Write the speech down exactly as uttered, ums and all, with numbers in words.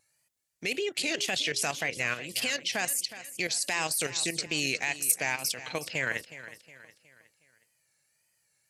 Maybe you can't trust yourself right now. You can't trust your spouse or soon-to-be ex-spouse or co-parent.